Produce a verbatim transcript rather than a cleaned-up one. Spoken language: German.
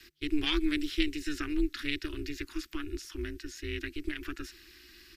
jeden Morgen, wenn ich hier in diese Sammlung trete und diese kostbaren Instrumente sehe, da geht mir einfach das